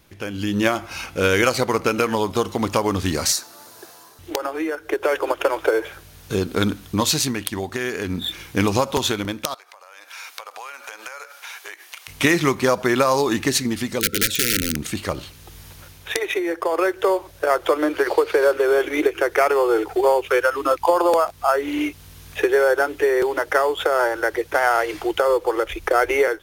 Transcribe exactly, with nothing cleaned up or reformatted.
Está en línea. Eh, gracias por atendernos, doctor. ¿Cómo está? Buenos días. Buenos días. ¿Qué tal? ¿Cómo están ustedes? Eh, eh, no sé si me equivoqué en, en los datos elementales para, para poder entender eh, qué es lo que ha apelado y qué significa la apelación fiscal. Sí, sí, es correcto. Actualmente el juez federal de Belleville está a cargo del Juzgado Federal uno de Córdoba. Ahí se lleva adelante una causa en la que está imputado por la Fiscalía el